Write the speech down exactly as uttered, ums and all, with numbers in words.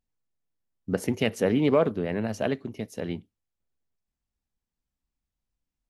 بس انت هتسأليني برضو، يعني انا هسألك وانت هتسأليني.